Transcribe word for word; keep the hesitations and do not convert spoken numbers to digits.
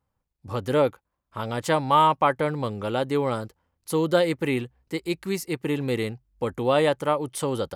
भद्रक हांगाच्या माँ पाटण मंगला देवळांत चवदा एप्रील ते एकवीस एप्रील मेरेन पटुआ यात्रा उत्सव जाता.